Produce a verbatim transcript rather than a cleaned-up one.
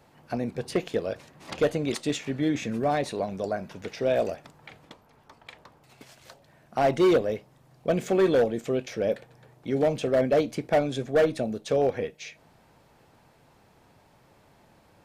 and in particular getting its distribution right along the length of the trailer. Ideally, when fully loaded for a trip, you want around eighty pounds of weight on the tow hitch.